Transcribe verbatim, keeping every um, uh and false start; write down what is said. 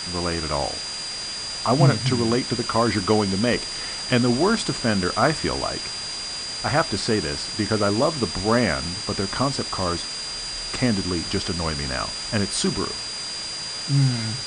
relate at all. I want mm-hmm. it to relate to the cars you're going to make. And the worst offender, I feel like, I have to say this, because I love the brand, but their concept cars candidly just annoy me now. And it's Subaru. Mm.